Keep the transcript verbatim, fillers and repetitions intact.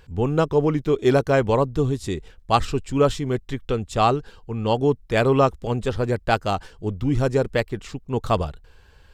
বন্যা কবলিত এলাকায় বরাদ্দ হয়েছে পাঁচশো চুরাশি মেট্রিক টন চাল ও নগদ তেরো লাখ পঞ্চাশ হাজার টাকা ও দুই হাজার প্যাকেট শুকনো খাবার